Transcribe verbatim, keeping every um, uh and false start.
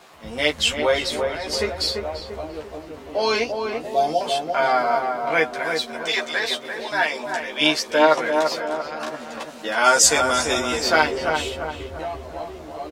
En X-Ways Forensics, hoy vamos a retransmitirles una entrevista realizada ya hace más de diez años